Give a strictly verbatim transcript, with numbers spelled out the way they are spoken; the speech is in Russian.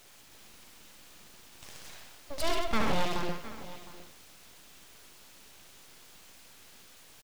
День Победы.